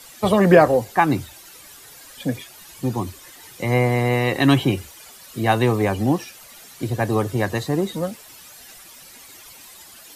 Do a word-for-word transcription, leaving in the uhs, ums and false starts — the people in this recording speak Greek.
Στον Ολυμπιακό. Κανείς. Συνέχισε. Λοιπόν, ε, ενοχή για δύο βιασμούς. Είχε κατηγορηθεί για τέσσερις. Ναι.